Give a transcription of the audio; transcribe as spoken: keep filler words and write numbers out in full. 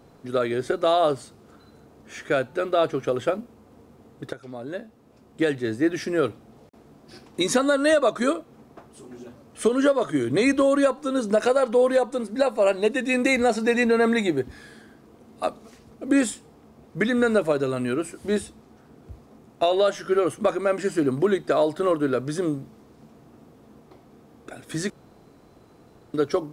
bir daha gelirse daha az şikayetten daha çok çalışan bir takım haline geleceğiz diye düşünüyorum. İnsanlar neye bakıyor? Sonuca. Sonuca bakıyor. Neyi doğru yaptınız, ne kadar doğru yaptınız bir laf var. Hani ne dediğin değil, nasıl dediğin önemli gibi. Biz bilimden de faydalanıyoruz. Biz Allah'a şükürler olsun. Bakın ben bir şey söyleyeyim. Bu ligde Altınordu'yla bizim yani fizik da çok